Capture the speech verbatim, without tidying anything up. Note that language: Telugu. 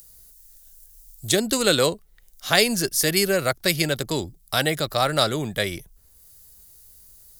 జంతువులలో హైన్జ్ శరీర రక్తహీనతకు అనేక కారణాలు ఉంటాయి.